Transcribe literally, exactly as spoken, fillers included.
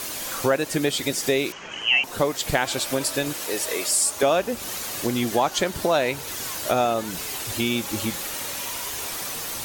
Credit to Michigan State. Coach Cassius Winston is a stud. When you watch him play, um, he he